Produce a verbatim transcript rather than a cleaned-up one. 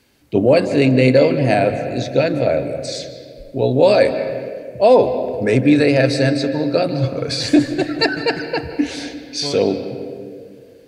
The one thing they don't have is gun violence. Well, why? Oh, maybe they have sensible gun laws. So